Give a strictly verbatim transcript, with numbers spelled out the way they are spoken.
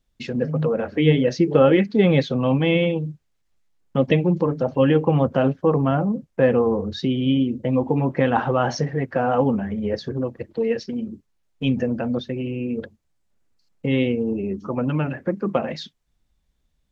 edición de fotografía y así. Todavía estoy en eso, no me, no tengo un portafolio como tal formado, pero sí tengo como que las bases de cada una y eso es lo que estoy así intentando seguir eh, formándome al respecto para eso.